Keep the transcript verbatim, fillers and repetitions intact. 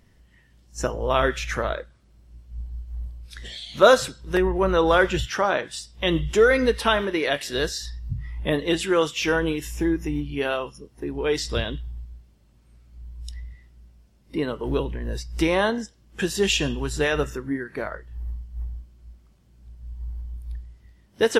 It's a large tribe. Thus, they were one of the largest tribes. And during the time of the Exodus and Israel's journey through the uh, the wasteland, you know, the wilderness, Dan's position was that of the rear guard. That's a